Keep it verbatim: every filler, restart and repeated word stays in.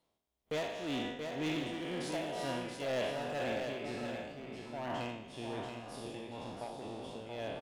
Actually, we since yeah, that is according to it wasn't possible, so yeah.